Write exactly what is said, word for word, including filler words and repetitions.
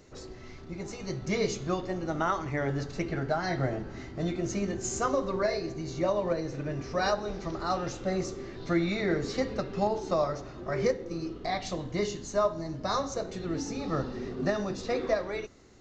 You can see the dish built into the mountain here in this particular diagram. And you can see that some of the rays, these yellow rays that have been traveling from outer space for years, hit the pulsars or hit the actual dish itself and then bounce up to the receiver, then which take that radiation